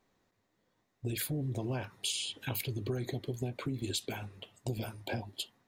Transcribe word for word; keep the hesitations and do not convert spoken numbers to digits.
They formed The Lamps after the break-up of their previous band, The Van Pelt.